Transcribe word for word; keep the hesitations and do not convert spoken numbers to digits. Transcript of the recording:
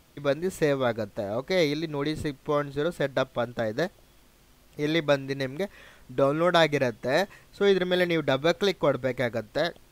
ಬಂದು ಸೇವ್ ಆಗುತ್ತೆ. ಓಕೆ, ಇಲ್ಲಿ ನೋಡಿ ಸಿಕ್ಸ್ ಪಾಯಿಂಟ್ ಜೀರೋ ಸೆಟಪ್ ಅಂತ ಇದೆ. ಇಲ್ಲಿ ಬಂದು ನಿಮಗೆ ಡೌನ್ಲೋಡ್ ಆಗಿರುತ್ತೆ. ಸೊ ಇದ್ರ ಮೇಲೆ ನೀವು ಡಬಲ್ ಕ್ಲಿಕ್ ಕೊಡಬೇಕಾಗತ್ತೆ.